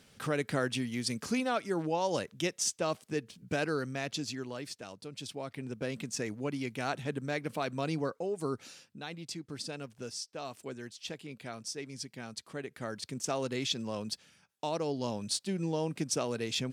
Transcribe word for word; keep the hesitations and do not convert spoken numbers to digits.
credit cards you're using. Clean out your wallet. Get stuff that better and matches your lifestyle. Don't just walk into the bank and say, what do you got? Head to Magnify Money, where over ninety-two percent of the stuff, whether it's checking accounts, savings accounts, credit cards, consolidation loans, auto loan, student loan consolidation,